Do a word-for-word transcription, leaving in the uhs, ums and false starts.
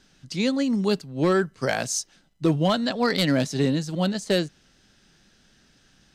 dealing with WordPress, the one that we're interested in is the one that says